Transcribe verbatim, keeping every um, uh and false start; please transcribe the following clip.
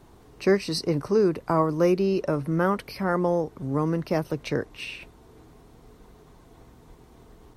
Churches include Our Lady of Mount Carmel Roman Catholic Church.